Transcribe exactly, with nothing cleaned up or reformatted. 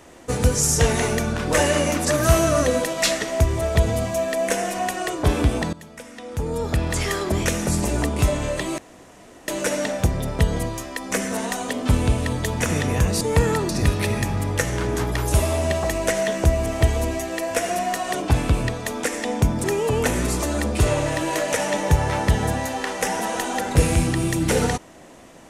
The same way through. Ooh, tell me. Baby, I still, still care.